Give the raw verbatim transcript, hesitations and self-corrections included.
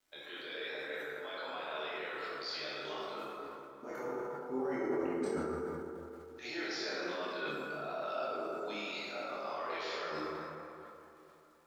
Good day, Edgar. Michael Minelli here from C N N London. Michael, who are you? What do you do? Here at C N N London, uh, we uh, are a firm